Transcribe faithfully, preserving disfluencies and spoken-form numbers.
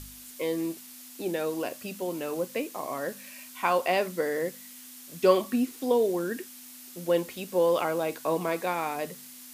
and, you know, let people know what they are. However, don't be floored when people are like, oh my God,